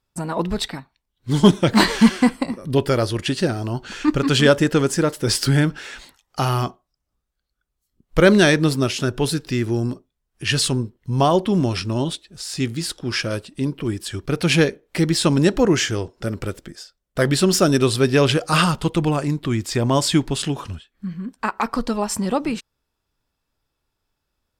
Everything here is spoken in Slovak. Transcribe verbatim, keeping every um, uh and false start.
na odbočka. No tak, doteraz určite áno, pretože ja tieto veci rád testujem a pre mňa jednoznačné pozitívum, že som mal tú možnosť si vyskúšať intuíciu, pretože keby som neporušil ten predpis, tak by som sa nedozvedel, že aha, toto bola intuícia, mal si ju poslúchnuť. Uh-huh. A ako to vlastne robíš?